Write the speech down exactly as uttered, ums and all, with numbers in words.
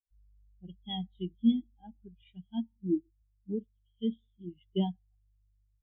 Рҭаацәагьы ақәыршаҳаҭны, урҭ ԥҳәысс ижәга.